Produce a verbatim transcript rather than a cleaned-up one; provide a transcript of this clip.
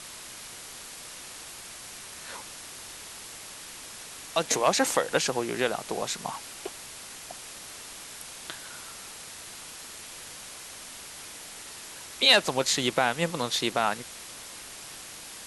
啊，主要是粉儿的时候有热量多是吗？面怎么吃一半？面不能吃一半啊！你